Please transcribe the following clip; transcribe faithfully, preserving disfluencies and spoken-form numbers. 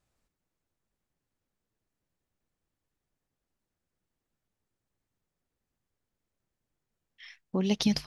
بقول لك ايه،